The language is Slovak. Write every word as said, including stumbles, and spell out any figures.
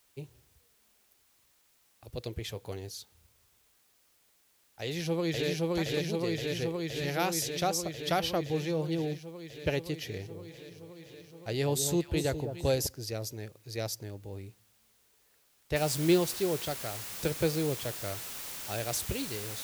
a potom prišiel koniec. A Ježiš hovorí, že, Ježiš hovorí, že, Ježiš hovorí, že, Ježiš hovorí, že raz časa, čaša Božieho hnevu pretečie a jeho súd príde ako blesk z jasnej, z jasnej oblohy. Teraz milostivo čaká, trpezlivo čaká, ale raz príde jeho